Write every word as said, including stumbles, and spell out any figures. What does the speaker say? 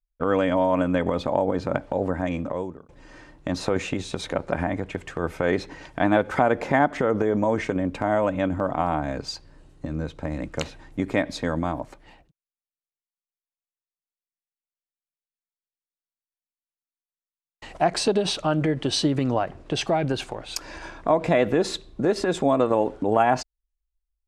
early on, and there was always an overhanging odor. And so she's just got the handkerchief to her face, and I try to capture the emotion entirely in her eyes in this painting, because you can't see her mouth. Exodus under deceiving light. Describe this for us. Okay, this, this is one of the last